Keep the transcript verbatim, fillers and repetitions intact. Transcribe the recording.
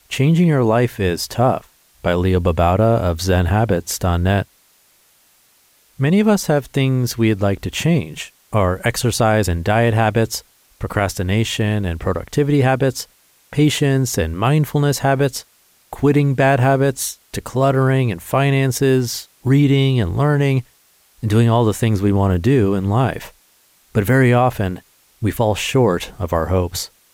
Changing Your Life is Tough by Leo Babauta of zen habits dot net. Many of us have things we'd like to change. Our exercise and diet habits, procrastination and productivity habits, patience and mindfulness habits, quitting bad habits, decluttering and finances, reading and learning, and doing all the things we want to do in life. But very often, we fall short of our hopes.